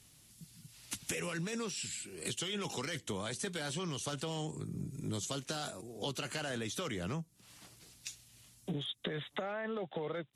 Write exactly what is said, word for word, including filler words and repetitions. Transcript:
Pero al menos estoy en lo correcto. A este pedazo nos falta, nos falta otra cara de la historia, ¿no? Usted está en lo correcto.